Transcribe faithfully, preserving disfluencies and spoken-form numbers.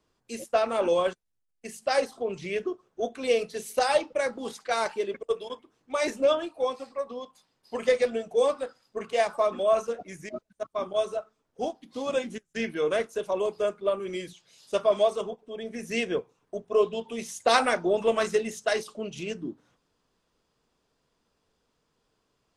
está na loja, está escondido, o cliente sai para buscar aquele produto, mas não encontra o produto. Por que que ele não encontra? Porque é a famosa, existe essa famosa ruptura invisível, né? Que você falou tanto lá no início. Essa famosa ruptura invisível. O produto está na gôndola, mas ele está escondido.